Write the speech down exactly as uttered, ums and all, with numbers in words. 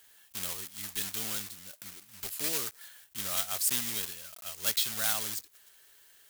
You know, you've been doing before. You know, I, I've seen you at uh, election rallies.